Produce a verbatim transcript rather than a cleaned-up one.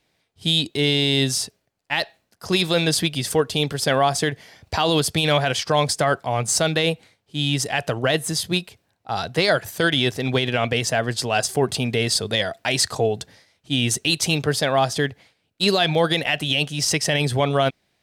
He is at Cleveland this week. He's fourteen percent rostered. Paolo Espino had a strong start on Sunday. He's at the Reds this week. Uh, they are thirtieth in weighted on base average the last fourteen days, so they are ice cold. He's eighteen percent rostered. Eli Morgan at the Yankees, six innings, one run.